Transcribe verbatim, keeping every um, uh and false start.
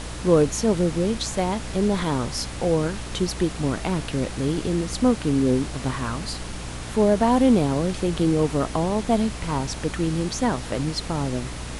Lord Silverbridge sat in the house, or, to speak more accurately, in the smoking room of the house, for about an hour, thinking over all that had passed between himself and his father.